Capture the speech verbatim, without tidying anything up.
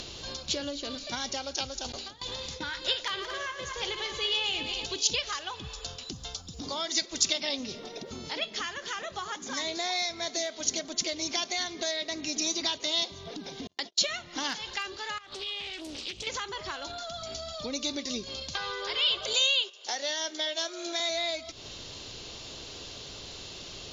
चलो चलो हाँ चलो चलो चलो। हाँ एक काम करो, आप इस थैले में से ये पुचके खा लो। कौन से पुचके खाएंगे? अरे खा लो खा लो, बहुत सारे। नहीं नहीं, मैं तो ये पुचके पुचके नहीं खाते, हम तो ये ढंग की चीज खाते हैं। अच्छा हाँ, एक काम करो, आप ये इडली सांभर खा लो। कौन की इडली? अरे इडली। अरे मैडम मैं ये